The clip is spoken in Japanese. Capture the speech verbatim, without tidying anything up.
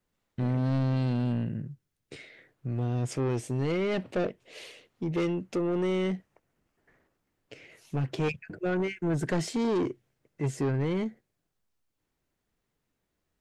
うーん。まあそうですね。やっぱイベントもね、まあ計画はね、難しいですよね。